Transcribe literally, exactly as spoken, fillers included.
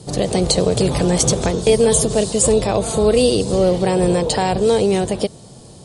które tańczyły kilkanaście pań. Jedna super piosenka o Furii i były ubrane na czarno i miały takie